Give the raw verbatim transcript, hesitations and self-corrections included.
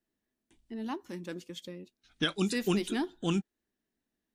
eine Lampe hinter mich gestellt. Ja, und, und, nicht, ne? und